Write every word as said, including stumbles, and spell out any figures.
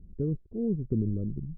There are scores of them in London.